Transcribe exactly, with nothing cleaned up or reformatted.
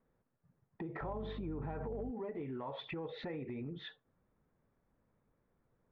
Because you have already lost your savings.